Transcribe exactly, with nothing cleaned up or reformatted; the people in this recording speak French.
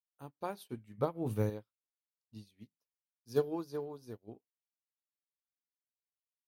Impasse du Barreau Vert, dix-huit, zéro zéro zéro